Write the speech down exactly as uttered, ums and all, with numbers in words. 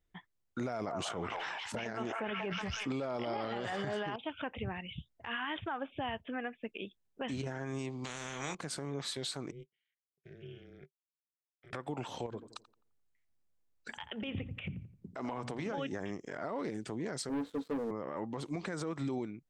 لا لا مش هقول. بحب فيعني اخسرك جدا. لا لا لا لا. لا لا لا، عشان خاطري معلش هسمع بس. هتسمي نفسك ايه بس؟ يعني ممكن اسمي نفسي مثلا ايه، م- رجل خارق. بيزك. ما هو طبيعي موت. يعني، اه يعني طبيعي اسمي نفسي مثلاً- أو بس ممكن ازود لون.